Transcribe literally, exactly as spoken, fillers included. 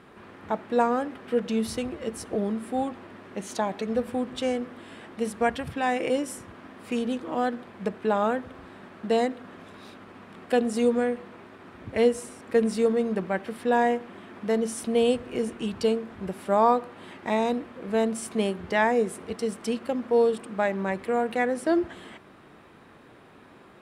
A plant producing its own food is starting the food chain. This butterfly is feeding on the plant, then consumer is consuming the butterfly, then a snake is eating the frog, and when snake dies, it is decomposed by microorganism